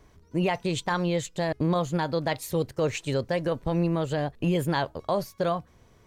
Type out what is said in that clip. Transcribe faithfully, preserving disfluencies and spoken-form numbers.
Jakieś tam jeszcze można dodać słodkości do tego, pomimo że jest na ostro.